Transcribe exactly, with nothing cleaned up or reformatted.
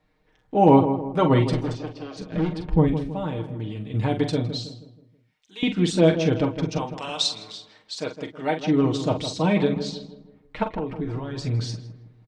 or the weight of the city's eight point five million inhabitants. Lead researcher Doctor John Parsons said the gradual subsidence, coupled with rising